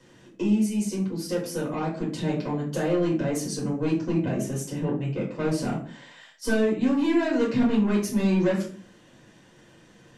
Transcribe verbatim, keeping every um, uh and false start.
Easy, simple steps that I could take on a daily basis and a weekly basis to help me get closer. So you'll hear over the coming weeks me ref